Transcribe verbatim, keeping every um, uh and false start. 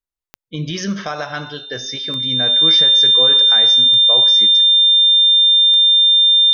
In diesem Falle handelt es sich um die Naturschätze Gold, Eisen und Bauxit.